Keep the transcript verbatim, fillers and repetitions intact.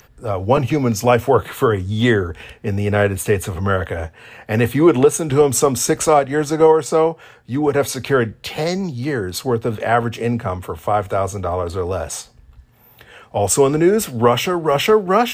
uh, one human's life work for a year in the United States of America. And if you had listened to him some six odd years ago or so, you would have secured ten years worth of average income for five thousand dollars or less. Also in the news, Russia, Russia, Russia.